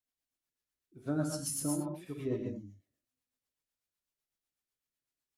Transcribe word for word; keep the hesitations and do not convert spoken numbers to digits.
vingt six cents Furiani